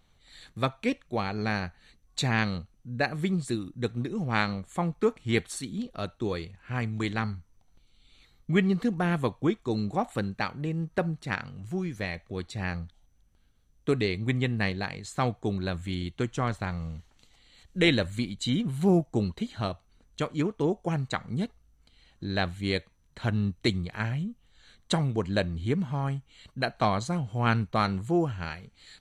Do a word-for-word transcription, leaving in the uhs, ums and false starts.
Và kết quả là chàng đã vinh dự được nữ hoàng phong tước hiệp sĩ ở tuổi hai mươi lăm. Nguyên nhân thứ ba và cuối cùng góp phần tạo nên tâm trạng vui vẻ của chàng. Tôi để nguyên nhân này lại sau cùng là vì tôi cho rằng đây là vị trí vô cùng thích hợp cho yếu tố quan trọng nhất là việc thần tình ái trong một lần hiếm hoi đã tỏ ra hoàn toàn vô hại